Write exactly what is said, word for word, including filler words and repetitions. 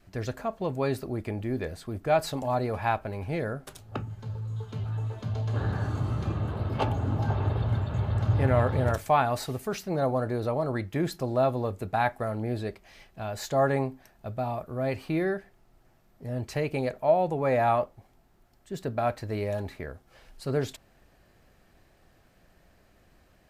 There's a couple of ways that we can do this. We've got some audio happening here in our, in our file. So the first thing that I want to do is I want to reduce the level of the background music, uh, starting about right here and taking it all the way out just about to the end here. So there's